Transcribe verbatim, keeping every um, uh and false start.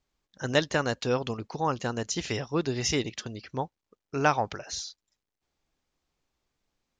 Un alternateur dont le courant alternatif est redressé électroniquement la remplace.